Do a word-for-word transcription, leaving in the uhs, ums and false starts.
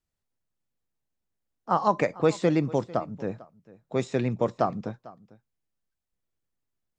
Ah, ok, questo è l'importante. Questo è l'importante.